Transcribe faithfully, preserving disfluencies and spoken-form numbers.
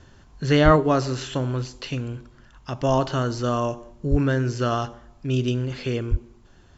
There was something about the woman's meeting him.